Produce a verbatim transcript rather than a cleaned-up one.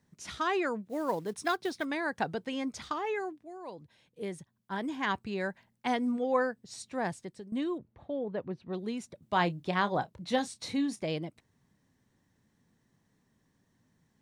entire world, it's not just America, but the entire world is unhappier and more stressed. It's a new poll that was released by Gallup just Tuesday, and it